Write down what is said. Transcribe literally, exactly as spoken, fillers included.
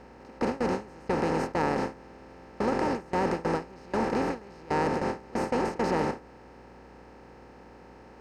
que priorize seu bem-estar. Localizada em uma região privilegiada e sem se